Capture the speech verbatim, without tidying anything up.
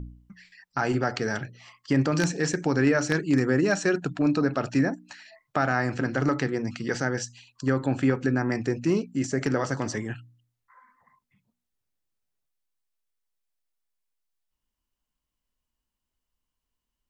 ahí va a quedar. Y entonces ese podría ser y debería ser tu punto de partida para enfrentar lo que viene, que ya sabes, yo confío plenamente en ti y sé que lo vas a conseguir.